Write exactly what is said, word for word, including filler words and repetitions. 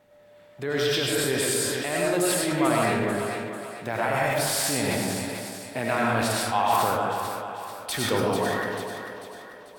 There is just this endless reminder that I have sinned and I must offer to the Lord.